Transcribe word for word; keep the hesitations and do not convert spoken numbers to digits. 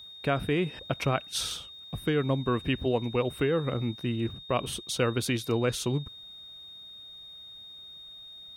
cafe attracts a fair number of people on welfare, and the perhaps services the less so.